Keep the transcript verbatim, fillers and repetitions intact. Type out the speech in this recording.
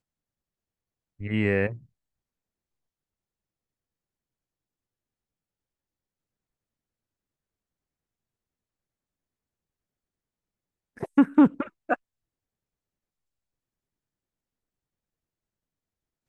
E é.